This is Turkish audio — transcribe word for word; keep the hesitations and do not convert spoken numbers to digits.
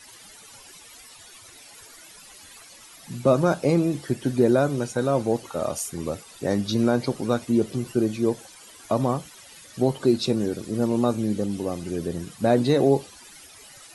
Bana en kötü gelen mesela vodka aslında. Yani cinden çok uzak bir yapım süreci yok. Ama vodka içemiyorum. İnanılmaz midemi bulandırıyor benim. Bence o